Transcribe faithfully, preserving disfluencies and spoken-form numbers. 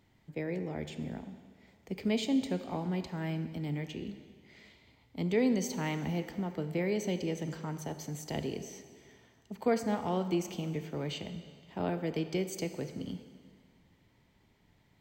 a very large mural. The commission took all my time and energy. And during this time, I had come up with various ideas and concepts and studies. Of course, not all of these came to fruition. However, they did stick with me.